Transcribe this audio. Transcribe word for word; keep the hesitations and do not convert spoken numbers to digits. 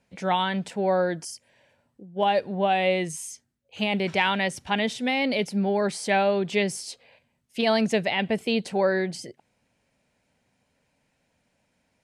drawn towards what was handed down as punishment. It's more so just feelings of empathy towards